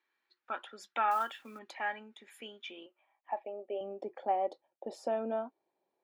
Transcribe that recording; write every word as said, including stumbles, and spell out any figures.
but was barred from returning to Fiji, having been declared persona